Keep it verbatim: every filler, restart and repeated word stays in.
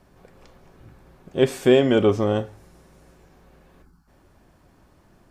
efêmeros, né?